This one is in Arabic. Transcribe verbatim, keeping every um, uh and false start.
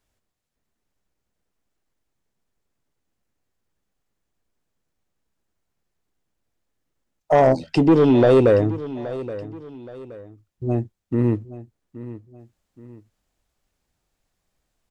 اه، كبير العيلة يعني. تمام. مم.